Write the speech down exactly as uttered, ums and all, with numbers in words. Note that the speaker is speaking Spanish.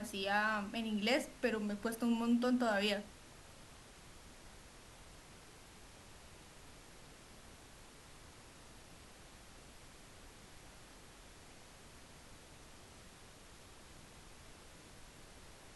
hacía en inglés, pero me cuesta un montón todavía.